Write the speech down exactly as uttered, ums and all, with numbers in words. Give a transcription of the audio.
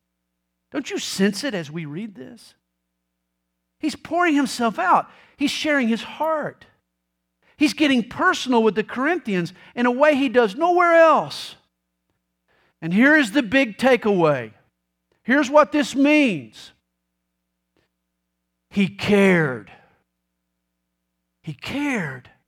Don't you sense it as we read this? He's pouring himself out. He's sharing his heart. He's getting personal with the Corinthians in a way he does nowhere else. And here's the big takeaway. Here's what this means. He cared. He cared.